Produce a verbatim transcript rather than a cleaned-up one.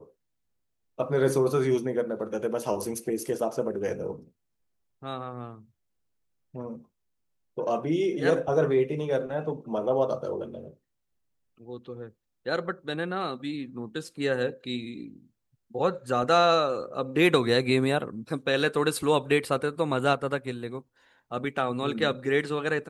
अपने resources use नहीं करने पड़ते थे, बस हाउसिंग स्पेस के हिसाब से बढ़ गए थे वो। हाँ हाँ हाँ। हम्म। तो अभी यार यार अगर वेट ही नहीं करना है तो मजा बहुत आता है वो करने में। वो तो है यार, बट मैंने ना अभी नोटिस किया है कि बहुत ज्यादा अपडेट हो गया है गेम यार। पहले थोड़े स्लो अपडेट्स आते थे तो मजा आता था खेलने को। अभी टाउन हॉल के हम्म। अपग्रेड्स वगैरह